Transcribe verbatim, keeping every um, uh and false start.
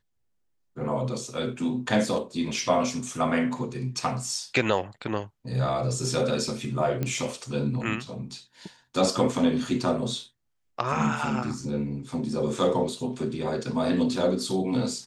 Genau, das, äh, du kennst auch den spanischen Flamenco, den Tanz. Genau, genau. Ja, das ist ja, da ist ja viel Leidenschaft drin Mhm. und, und das kommt von den Gitanos, von, von Ah, diesen, von dieser Bevölkerungsgruppe, die halt immer hin und her gezogen ist.